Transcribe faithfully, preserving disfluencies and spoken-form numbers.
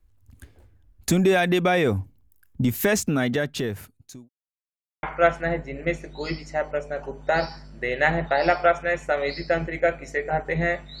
Tunde Adebayo, the first Niger chef to प्रश्न है जिनमें से कोई भी छह प्रश्न का उत्तर देना है। पहला प्रश्न है संवेदी तंत्रिका किसे कहते हैं?